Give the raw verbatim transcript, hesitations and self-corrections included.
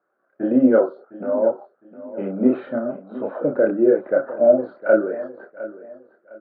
Liers Nord et Nechin sont frontaliers avec la France à l'ouest.